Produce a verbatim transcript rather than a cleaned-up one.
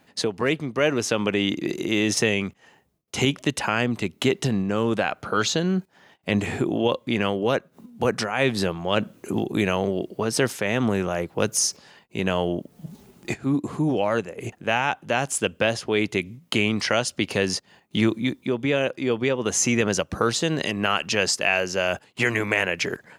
So breaking bread with somebody is saying, take the time to get to know that person and who, what, you know, what, what drives them, what, you know, what's their family like? What's, you know, who, who are they? That, that's the best way to gain trust, because you, you, you'll be, you'll be able to see them as a person and not just as a, your new manager.